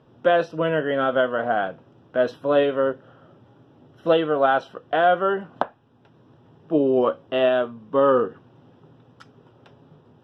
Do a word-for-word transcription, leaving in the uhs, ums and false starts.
Best wintergreen I've ever had. Best flavor. Flavor lasts forever. Forever.